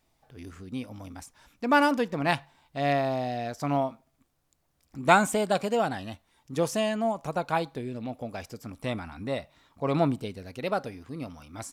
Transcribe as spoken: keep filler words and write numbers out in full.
というふうに思います。でまあなんといってもね、えー、その男性だけではないね、女性の戦いというのも今回一つのテーマなんで、これも見ていただければというふうに思います。